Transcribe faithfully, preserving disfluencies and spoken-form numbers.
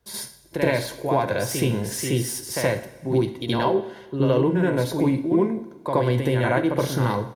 tres, quatre, cinc, sis, set, vuit i nou, l'alumne n'escull un com a itinerari personal.